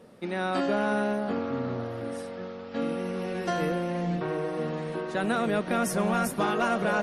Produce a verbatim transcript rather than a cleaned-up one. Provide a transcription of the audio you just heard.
Já não me alcançam as palavras